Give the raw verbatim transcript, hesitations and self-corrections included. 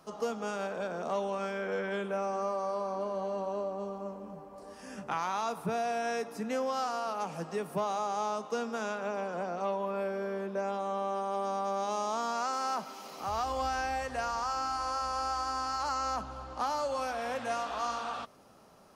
فاطمة أويلا عافتني وحدي فاطمة أويلا أويلا أويلا